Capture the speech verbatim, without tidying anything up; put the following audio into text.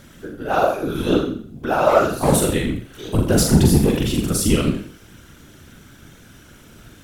Außerdem, und das könnte Sie wirklich interessieren,